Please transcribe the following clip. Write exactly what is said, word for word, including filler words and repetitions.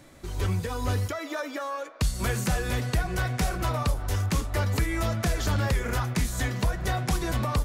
Будем делать ой-ой-ой. Мы залетим на карнавал, тут как в Рио-де-Жанейро, и сегодня будет бал.